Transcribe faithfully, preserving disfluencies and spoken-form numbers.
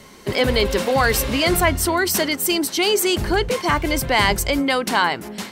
An imminent divorce, the inside source said it seems Jay-Z could be packing his bags in no time.